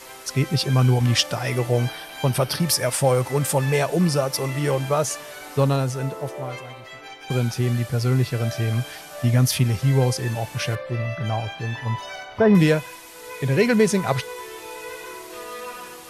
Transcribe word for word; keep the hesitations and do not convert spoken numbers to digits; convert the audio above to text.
Es geht nicht immer nur um die Steigerung von Vertriebserfolg und von mehr Umsatz und wie und was, sondern es sind oftmals eigentlich die Themen, die persönlicheren Themen, die ganz viele Heroes eben auch beschäftigen. Und genau aus dem Grund sprechen wir in regelmäßigen Abständen